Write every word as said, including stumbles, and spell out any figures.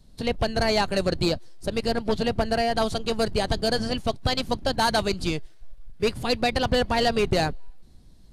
पोहोचले पंधरा या आकड्यावरती, समीकरण पोहोचले पंधरा या धावसंख्येवरती. आता गरज असेल फक्त आणि फक्त दहा धावांची. बिग फाईट बॅटल आपल्याला पाहायला मिळते.